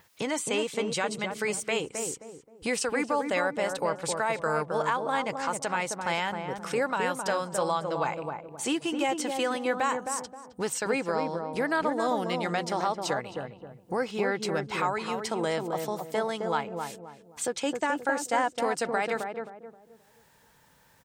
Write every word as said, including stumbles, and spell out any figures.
in a safe and judgment-free space. Your Cerebral therapist or prescriber will outline a customized plan with clear milestones along the way, so you can get to feeling your best. With Cerebral, you're not alone in your mental health journey. We're here to empower you to live a fulfilling life. So take that first step towards a brighter future.